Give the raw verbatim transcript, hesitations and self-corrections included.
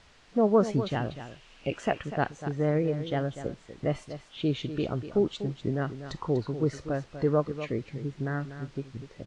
Nor was he jealous, except with that Caesarian jealousy, lest she should be unfortunate enough to cause a whisper derogatory to his marital dignity.